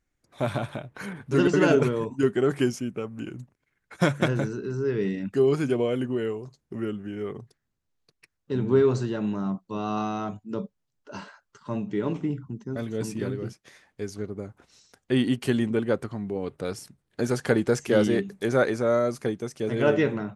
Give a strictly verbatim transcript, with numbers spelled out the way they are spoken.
Yo Esa creo que película del yo, huevo. yo creo que sí también. Ese, ese se ve. ¿Cómo se llamaba el huevo? Me olvidó. El Mm, huevo se llamaba lo- ah, Humpty Dumpty, Humpty Dumpty, algo así, Humpty algo Dumpty. así. Es verdad. Y, y qué lindo el gato con botas. Esas caritas que hace, Sí, esa, esas caritas que la cara hace, tierna.